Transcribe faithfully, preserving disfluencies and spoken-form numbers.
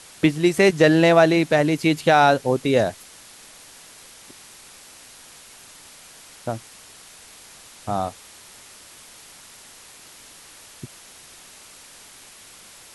बिजली से जलने वाली पहली चीज क्या होती है? हाँ। हाँ।